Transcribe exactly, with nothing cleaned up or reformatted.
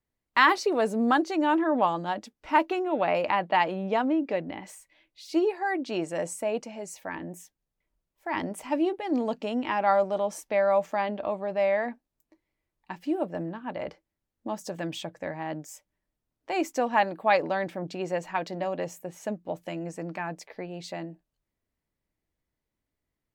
As she was munching on her walnut, pecking away at that yummy goodness, she heard Jesus say to his friends, "Friends, have you been looking at our little sparrow friend over there?" A few of them nodded. Most of them shook their heads. They still hadn't quite learned from Jesus how to notice the simple things in God's creation.